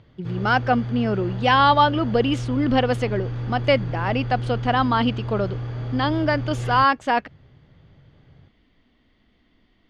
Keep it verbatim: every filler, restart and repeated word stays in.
ಈ ವಿಮಾ ಕಂಪ್ನಿಯವರು ಯಾವಾಗ್ಲೂ ಬರೀ ಸುಳ್ಳು ಭರವಸೆಗಳು ಮತ್ತೆ ದಾರಿ ತಪ್ಸೋ ಥರ ಮಾಹಿತಿ ಕೊಡೋದು. ನಂಗಂತೂ ಸಾಕ್ ಸಾಕ್.